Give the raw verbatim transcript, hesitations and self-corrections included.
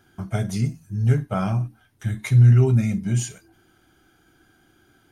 On n'a pas dit, nulle part, qu'un cumulonimbus